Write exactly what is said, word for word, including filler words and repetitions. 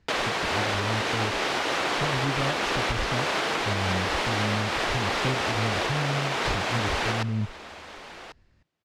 Try to do that step by step, and figuring out the kind of state of the time, to understanding